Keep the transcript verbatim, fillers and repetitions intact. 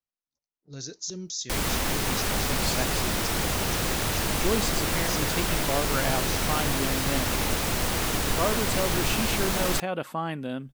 Les exemptions. Joyce is apparently taking Barbara out to find young men. Barbara tells her she sure knows how to find them,